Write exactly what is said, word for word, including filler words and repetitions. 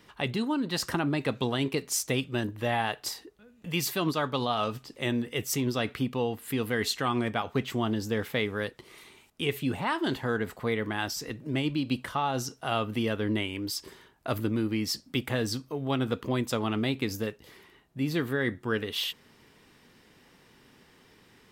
I do want to just kind of make a blanket statement that these films are beloved, and it seems like people feel very strongly about which one is their favorite. If you haven't heard of Quatermass, it may be because of the other names of the movies, because one of the points I want to make is that these are very British.